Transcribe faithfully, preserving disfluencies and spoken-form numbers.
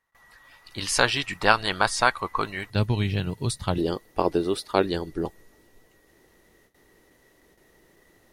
Il s'agit du dernier massacre connu d'aborigènes australiens par des Australiens blancs.